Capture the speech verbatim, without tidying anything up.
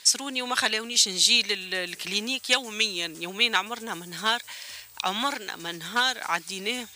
صروني وما خلاونيش نجي للكلينيك يوميا يومين. عمرنا من نهار عمرنا من نهار عديناه